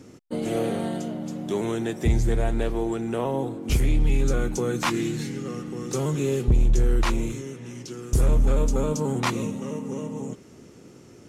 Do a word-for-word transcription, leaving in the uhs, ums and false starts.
Yeah. Doing the things that I never would know. Treat me like white tees. Don't get me dirty. Love, love, love on me.